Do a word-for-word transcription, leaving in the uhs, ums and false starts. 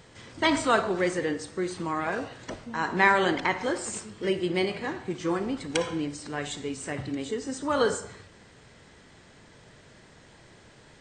Thanks local residents Bruce Morrow, uh, Marilyn Atlas, Levy Menica, who joined me to welcome the installation of these safety measures, as well as